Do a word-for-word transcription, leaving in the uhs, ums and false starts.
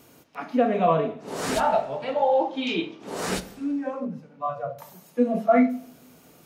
諦めが悪い。なんかとても大きい。普通にあるんですよね。まあじゃあ、つての最